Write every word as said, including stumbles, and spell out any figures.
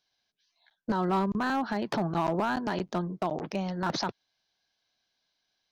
流浪貓喺銅鑼灣禮頓道嘅垃圾